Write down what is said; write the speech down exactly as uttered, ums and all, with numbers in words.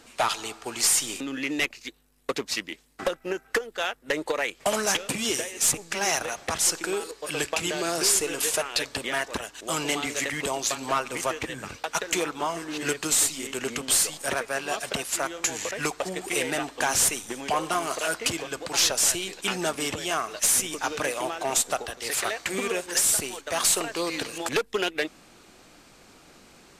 par les policiers. Nous l'autopsie. On l'a tué, c'est clair, parce que le crime, c'est le fait de mettre un individu dans une malle de voiture. Actuellement, le dossier de l'autopsie révèle des fractures. Le cou est même cassé. Pendant qu'il le pourchassait, il n'avait rien. Si après on constate des fractures, c'est personne d'autre.